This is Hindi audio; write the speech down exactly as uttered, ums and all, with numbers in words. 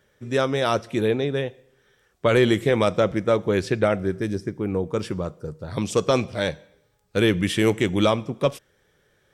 विद्या में आज की रह नहीं रहे। पढ़े लिखे माता पिता को ऐसे डांट देते जैसे कोई नौकर से बात करता है, हम स्वतंत्र हैं। अरे विषयों के गुलाम तू कब